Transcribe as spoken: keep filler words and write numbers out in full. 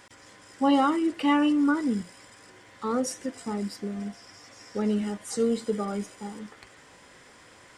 "Why are you carrying money?" asked the tribesman, when he had searched the boy's bag.